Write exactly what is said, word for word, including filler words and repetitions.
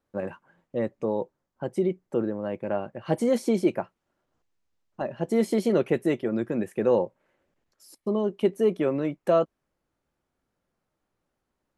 ないな。えっと、はちリットルでもないから、はちじゅっシーシー か。はい、はちじゅっシーシー の血液を抜くんですけど、その血液を抜いた